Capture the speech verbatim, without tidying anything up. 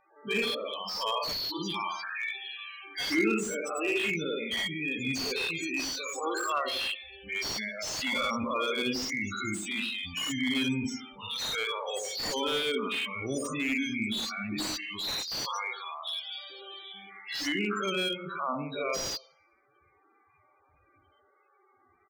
没有办法思考。Schuldverleidingen in diese ist erfolgreich mit geistiger Ambivalenz in künstlichen Zügen und es wird auf Zoll und Hochnehmen des Animismus zweihart. Fühlen können kann das